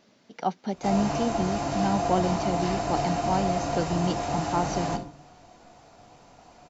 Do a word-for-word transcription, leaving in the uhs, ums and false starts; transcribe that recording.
Leave of paternity leave, now voluntary for employers, will be made compulsory.